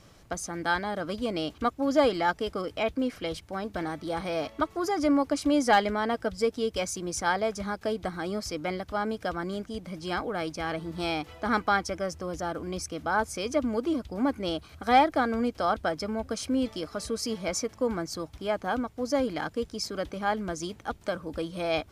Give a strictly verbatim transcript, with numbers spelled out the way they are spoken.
पसंदाना रवैये ने मकबूजा इलाके को एटमी फ्लैश पॉइंट बना दिया है। मकबूजा जम्मू कश्मीर जालिमाना कब्जे की एक ऐसी मिसाल है जहां कई दहाइयों से बैन अवी कवानीन की धज्जियां उड़ाई जा रही हैं। तहम पाँच अगस्त दो हजार उन्नीस के बाद से जब मोदी हुकूमत ने गैर कानूनी तौर पर जम्मू कश्मीर की खसूसी हैसियत को मनसूख किया था, मकबूजा इलाके की सूरत हाल मजीद अबतर हो गई है।